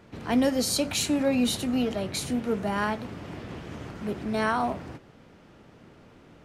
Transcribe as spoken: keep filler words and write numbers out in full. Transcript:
I know the six shooter used to be like super bad, but now